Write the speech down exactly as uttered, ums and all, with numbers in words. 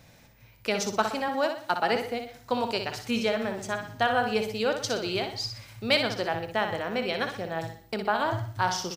que en su página web aparece como que Castilla-La Mancha tarda dieciocho días, menos de la mitad de la media nacional, en pagar a sus